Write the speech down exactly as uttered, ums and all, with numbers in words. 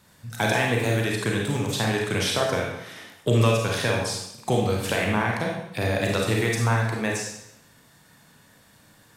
Uiteindelijk hebben we dit kunnen doen, of zijn we dit kunnen starten, omdat we geld konden vrijmaken. Uh, en dat heeft weer te maken met